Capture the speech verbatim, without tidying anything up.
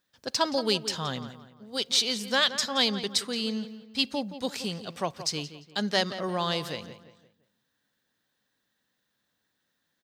The tumbleweed time, which is that time between people booking a property and them arriving.